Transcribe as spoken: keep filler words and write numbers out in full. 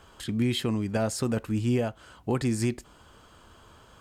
contribution with us so that we hear what is it